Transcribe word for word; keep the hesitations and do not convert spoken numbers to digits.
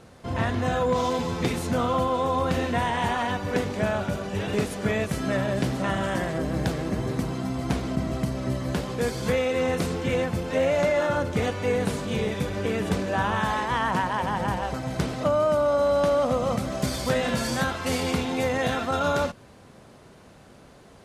And there won't be snow in Africa this Christmas time. The greatest gift they'll get this year is life. Oh, when nothing ever